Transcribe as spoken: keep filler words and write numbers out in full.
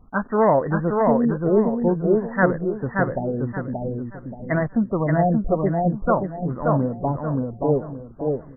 After all, it is a all, it is a old old habit to habit and I think the renowned public himself was only a only a boy.